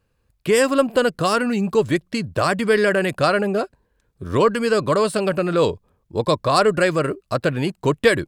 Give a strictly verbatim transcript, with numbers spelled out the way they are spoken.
కేవలం తన కారును ఇంకో వ్యక్తి దాటి వెళ్ళాడనే కారణంగా రోడ్డు మీద గొడవ సంఘటనలో ఒక కారు డ్రైవర్ అతడిని కొట్టాడు.